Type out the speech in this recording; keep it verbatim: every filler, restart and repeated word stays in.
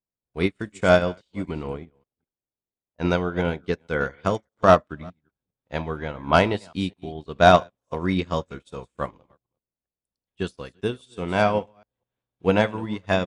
wait for child, humanoid, and then we're going to get their health property, and we're going to minus equals about three health or so from them. Just like this. So now, whenever we have